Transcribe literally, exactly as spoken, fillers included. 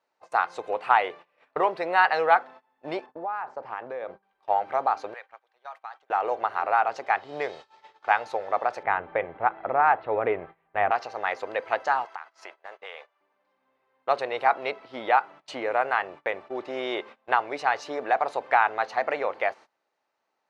จากสุโขทัยรวมถึงงานอนุรักษ์นิวาสสถานเดิมของพระบาทสมเด็จพระพุทธยอดฟ้าจุฬาโลกมหาราชรัชกาลที่หนึ่งครั้งทรงรับราชการเป็นพระราชวรินทร์ในรัชสมัยสมเด็จพระเจ้าตากสินนั่นเองนอกจากนี้ครับนิตหิยะชีรนันท์เป็นผู้ที่นำวิชาชีพและประสบการณ์มาใช้ประโยชน์แก่